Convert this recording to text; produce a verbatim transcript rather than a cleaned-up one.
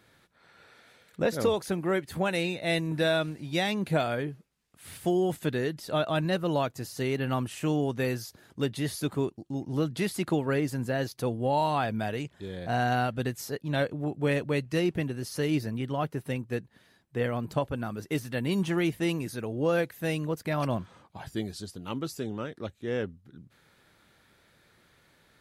Let's oh. talk some Group twenty, and um, Yanko forfeited. I, I never like to see it, and I'm sure there's logistical logistical reasons as to why, Matty. Yeah. Uh, but it's, you know, we're we're deep into the season. You'd like to think that they're on top of numbers. Is it an injury thing? Is it a work thing? What's going on? I think it's just a numbers thing, mate. Like, yeah.